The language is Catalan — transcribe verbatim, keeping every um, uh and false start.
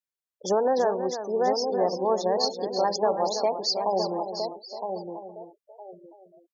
Zones arbustives i herboses i clars de bosc secs o humits.